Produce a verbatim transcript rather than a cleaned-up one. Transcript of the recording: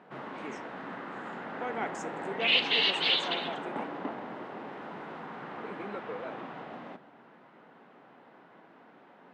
Poi Max, vediamo se cosa facciamo martedì. Dillo tu, dai.